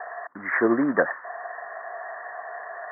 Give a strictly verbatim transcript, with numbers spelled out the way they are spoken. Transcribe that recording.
You shall lead us.